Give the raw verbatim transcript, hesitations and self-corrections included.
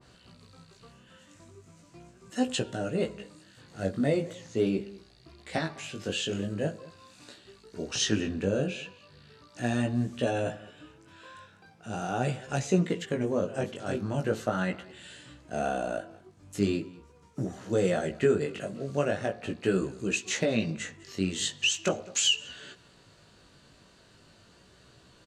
That's about it. I've made the caps of the cylinder, or cylinders, and uh, I, I think it's going to work. I, I modified uh, the way I do it. What I had to do was change these stops